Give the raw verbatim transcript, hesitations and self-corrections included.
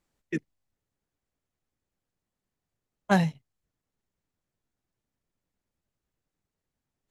えはい。